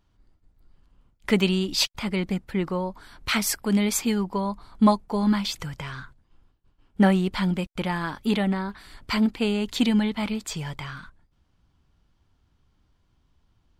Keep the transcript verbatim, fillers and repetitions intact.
그들이 식탁을 베풀고 파수꾼을 세우고 먹고 마시도다. 너희 방백들아 일어나 방패에 기름을 바를지어다.